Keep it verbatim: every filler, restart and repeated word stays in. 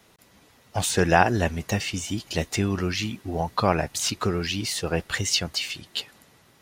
En cela, la métaphysique, la théologie ou encore la psychologie seraient pré-scientifiques.